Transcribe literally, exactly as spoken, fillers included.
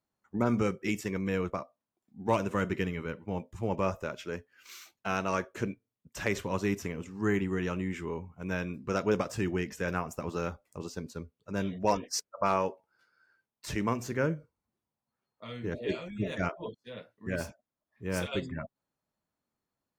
remember eating a meal about right at the very beginning of it, before, before my birthday actually, and I couldn't taste what I was eating. It was really, really unusual. And then, but with about two weeks, they announced that was a that was a symptom. And then mm-hmm. once about two months ago. Oh yeah, yeah, oh, yeah, of course, yeah, yeah, yeah. So, big um,